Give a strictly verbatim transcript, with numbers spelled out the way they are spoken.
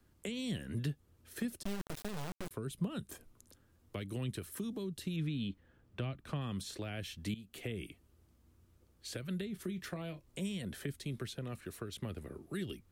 and fifteen percent off the first month by going to FuboTV.com slash DK. Seven-day free trial and fifteen percent off your first month of a really